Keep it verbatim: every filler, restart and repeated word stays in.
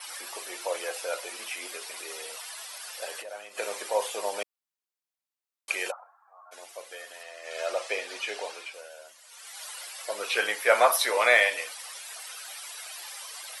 scopri poi essere appendicite, quindi eh, chiaramente non ti possono mettere che la non fa bene all'appendice quando c'è quando c'è l'infiammazione.